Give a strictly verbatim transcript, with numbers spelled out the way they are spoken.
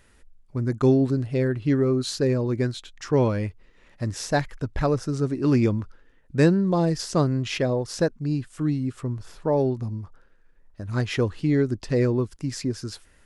When the golden-haired heroes sail against Troy, and sack the palaces of Ilium, then my son shall set me free from thraldom, and I shall hear the tale of Theseus's